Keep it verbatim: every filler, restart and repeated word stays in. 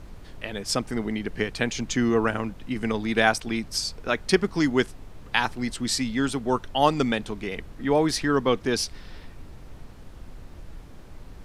And it's something that we need to pay attention to around even elite athletes. Like typically with athletes, we see years of work on the mental game. You always hear about this